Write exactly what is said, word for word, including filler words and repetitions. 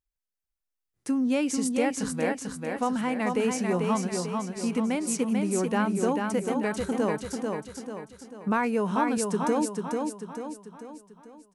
Toen Jezus dertig werd, kwam hij naar deze Johannes, die de mensen in de Jordaan doopte en werd gedoopt. Maar Johannes de doop